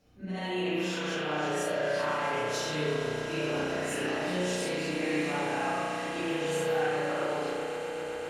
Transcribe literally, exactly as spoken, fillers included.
Many visualize their tie to the Olympics, and that just takes you very far out. Even just that